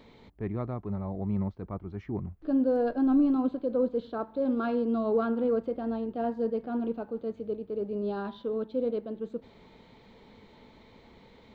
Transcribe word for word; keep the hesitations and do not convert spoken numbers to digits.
Perioada până la o mie nouă sute patruzeci și unu. Când în o mie nouă sute douăzeci și șapte, în mai nouă, Andrei Oțetea înaintează decanului Facultății de Litere din Iași o cerere pentru sub